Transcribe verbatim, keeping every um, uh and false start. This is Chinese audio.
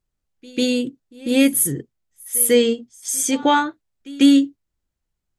B 椰子 C 西瓜 D